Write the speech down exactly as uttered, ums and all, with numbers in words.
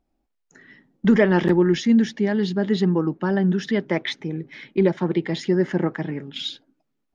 Durant la Revolució Industrial es va desenvolupar la indústria tèxtil i la fabricació de ferrocarrils.